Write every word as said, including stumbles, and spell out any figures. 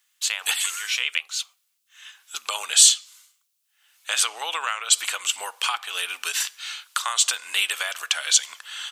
sandwich in your shavings. This is bonus. As the world around us becomes more populated with constant native advertising,